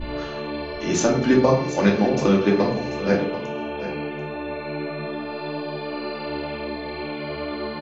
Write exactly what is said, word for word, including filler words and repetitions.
Et ça me plaît pas, honnêtement, ça me plaît pas, réellement.